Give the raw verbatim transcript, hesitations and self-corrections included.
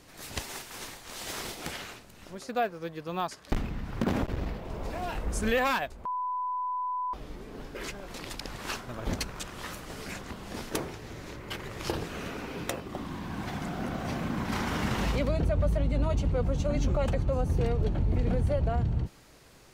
Ви сідайте тоді до нас. Слягай! Давай. І ви це посеред ночі почали шукати, хто вас відвезе, так? Да?